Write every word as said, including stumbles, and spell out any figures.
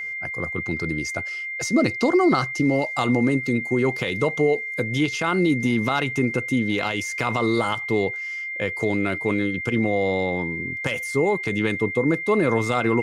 ecco, da quel punto di vista. Simone, torna un attimo al momento in cui, ok, dopo dieci anni di vari tentativi hai scavallato eh, con, con il primo pezzo che diventa un tormentone, Rosario lo